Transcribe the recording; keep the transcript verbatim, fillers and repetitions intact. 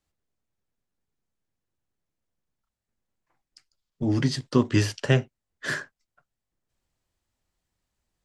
우리 집도 비슷해.